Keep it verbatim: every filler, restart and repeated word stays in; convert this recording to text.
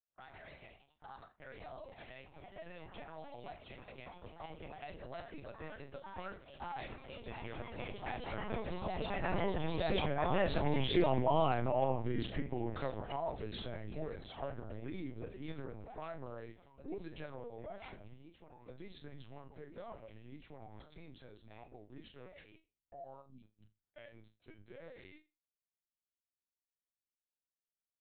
primary um, here we go. And general election again. And let's see what this is the first time in the human we see online all of these people who cover politics saying, boy, it's hard to believe that either in the primary or the general election, that these things weren't picked up. I mean, each one of those teams has novel research armed, and today